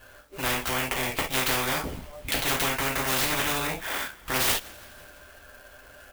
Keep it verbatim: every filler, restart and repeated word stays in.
nine point eight, ये क्या हो गया, three point two into two की वैल्यू हो गई, प्लस